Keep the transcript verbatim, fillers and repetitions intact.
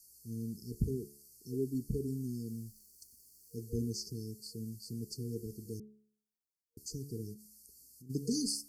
And I put, I will be putting um, like bonus tracks and some material about the deck. Check it out. The Ghost